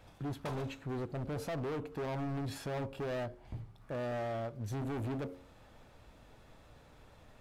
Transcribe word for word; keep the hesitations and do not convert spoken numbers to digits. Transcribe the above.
principalmente que usa compensador, que tem uma munição que é, é desenvolvida